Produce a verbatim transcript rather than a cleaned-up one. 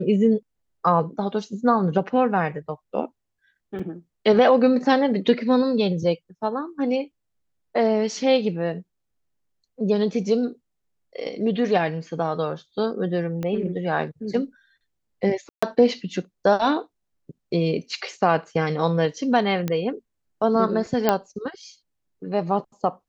izin aldı. Daha doğrusu izin aldı. Rapor verdi doktor. Hı hı. E, ve o gün bir tane bir dokümanım gelecekti falan. Hani e, şey gibi yöneticim, e, müdür yardımcısı daha doğrusu. Müdürüm Hı değil, hı. müdür Hı hı. yardımcım. E, saat beş buçukta e, çıkış saati yani onlar için ben evdeyim. Hı Bana hı. mesaj atmış ve WhatsApp